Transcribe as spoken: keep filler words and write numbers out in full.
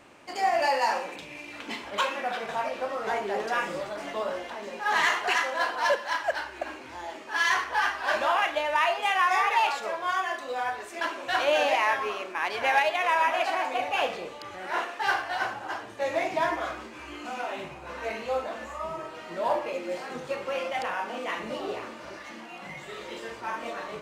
Yo te voy a dar el agua. Es que me lo preparé como de ahí, no, le va a ir a lavar eso. Eh, a ver, Mari, le va a ir a lavar eso a este pelle. Usted me llama. Peliona. No, pero es que usted puede ir a lavarme la mía. Eso es parte de